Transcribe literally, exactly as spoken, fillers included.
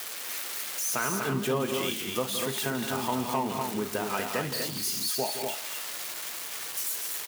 Sam and Georgie thus return to Hong Kong with their identities swapped.